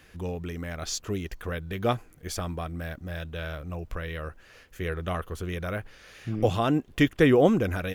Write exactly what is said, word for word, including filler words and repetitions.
gå och bli mera street-creddiga i samband med, med uh, No Prayer, Fear the Dark och så vidare. Mm. Och han tyckte ju om den här